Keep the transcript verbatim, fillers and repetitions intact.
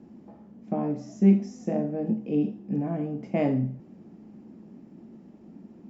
five, six, seven, eight, nine, ten.